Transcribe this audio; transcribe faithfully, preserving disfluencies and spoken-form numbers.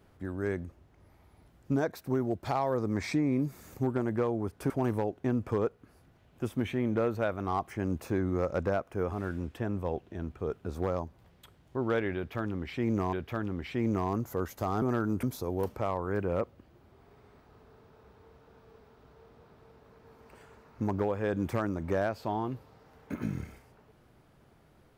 your rig. Next, we will power the machine. We're going to go with two twenty volt input. This machine does have an option to uh, adapt to one hundred ten volt input as well. We're ready to turn the machine on. To turn the machine on first time, two hundred, so we'll power it up. I'm going to go ahead and turn the gas on.